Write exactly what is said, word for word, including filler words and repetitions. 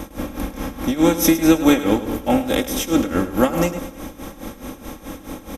You will see the wheel on the extruder running.